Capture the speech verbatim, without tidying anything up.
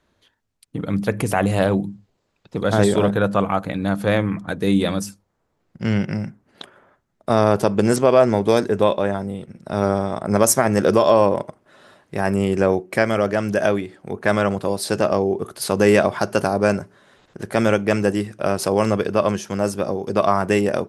يبقى متركز عليها قوي، ما تبقاش ايوه الصورة ايوه. كده طالعة كأنها فاهم عادية مثلا. امم. آه طب بالنسبة بقى لموضوع الإضاءة، يعني آه أنا بسمع إن الإضاءة، يعني لو كاميرا جامدة قوي وكاميرا متوسطة أو اقتصادية أو حتى تعبانة، الكاميرا الجامدة دي آه صورنا بإضاءة مش مناسبة أو إضاءة عادية أو